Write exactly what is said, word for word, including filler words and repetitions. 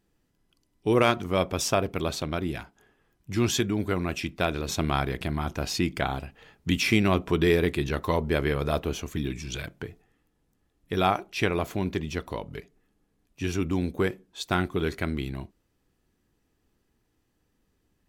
Ora doveva passare per la Samaria. Giunse dunque a una città della Samaria chiamata Sicar, vicino al podere che Giacobbe aveva dato a suo figlio Giuseppe. E là c'era la fonte di Giacobbe. Gesù dunque, stanco del cammino,